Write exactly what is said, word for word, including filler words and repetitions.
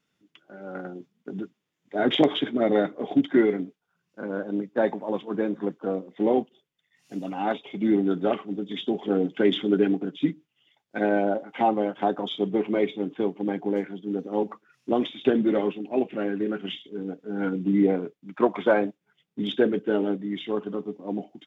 uh, de, de uitslag zeg maar, uh, goedkeuren. Uh, en kijken of alles ordentelijk uh, verloopt. En daarna is het gedurende de dag, want het is toch uh, het feest van de democratie. Uh, gaan we, ga ik als burgemeester en veel van mijn collega's doen dat ook. Langs de stembureaus om alle vrijwilligers uh, uh, die uh, betrokken zijn. Die de stemmen tellen, die zorgen dat het allemaal goed